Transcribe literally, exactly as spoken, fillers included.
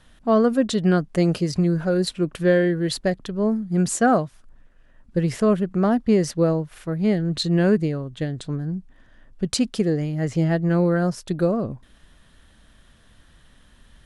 Oliver did not think his new host looked very respectable himself, but he thought it might be as well for him to know the old gentleman, particularly as he had nowhere else to go.